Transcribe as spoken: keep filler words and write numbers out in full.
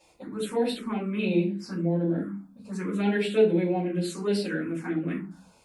It was forced upon me, said Mortimer, because it was understood that we wanted a solicitor in the family.